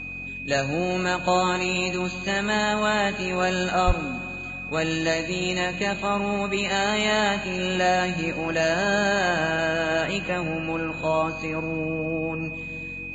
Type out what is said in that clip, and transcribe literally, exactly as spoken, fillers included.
له مقاليد السماوات والأرض والذين كفروا بآيات الله أولئك هم الخاسرون